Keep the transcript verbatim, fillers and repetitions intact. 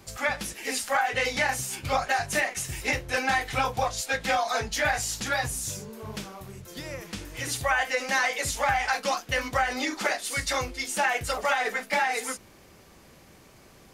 Preps, it's Friday, yes, got that text. Hit the nightclub, watch the girl undress. Dress. It's Friday night, it's right, I got them brand new crepes with chunky sides. I ride with guys with